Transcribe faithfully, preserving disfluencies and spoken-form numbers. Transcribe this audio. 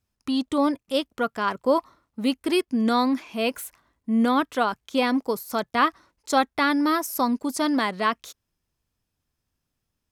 Piton एक प्रकारको विकृत नङ हेक्स, नट र क्यामको सट्टा चट्टानमा सङ्कुचनमा राखिएको छ।